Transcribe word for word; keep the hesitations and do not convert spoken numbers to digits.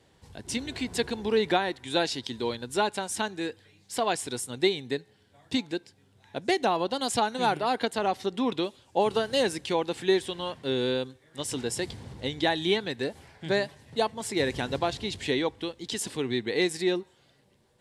Ya, Team Liquid takım burayı gayet güzel şekilde oynadı. Zaten sen de savaş sırasına değindin. Piglet ya, bedavadan hasarını verdi. Arka tarafta durdu. Orada ne yazık ki orada Flares onu e, nasıl desek engelleyemedi. Ve yapması gereken de başka hiçbir şey yoktu. iki sıfır bir bir Ezreal.